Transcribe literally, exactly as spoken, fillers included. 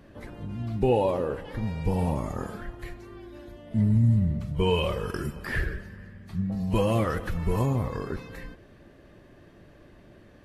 Bark, bark. Mm, bark. Bark, bark.